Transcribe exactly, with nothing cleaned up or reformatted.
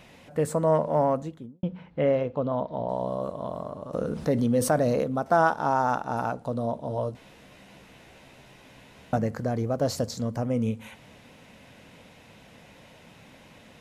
でその時期に、えー、この天に召され、またあこのまで下り、私たちのために